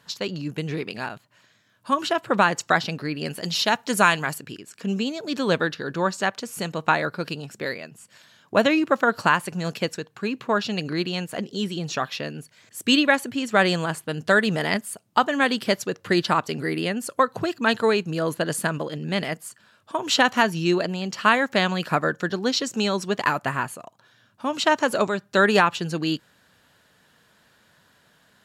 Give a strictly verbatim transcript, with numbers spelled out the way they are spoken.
that you've been dreaming of. Home Chef provides fresh ingredients and chef-design recipes conveniently delivered to your doorstep to simplify your cooking experience. Whether you prefer classic meal kits with pre-portioned ingredients and easy instructions, speedy recipes ready in less than thirty minutes, oven-ready kits with pre-chopped ingredients, or quick microwave meals that assemble in minutes, Home Chef has you and the entire family covered for delicious meals without the hassle. Home Chef has over thirty options a week,